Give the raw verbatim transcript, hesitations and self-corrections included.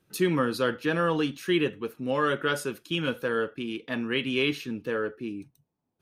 tumors are generally treated with more aggressive chemotherapy and radiation therapy.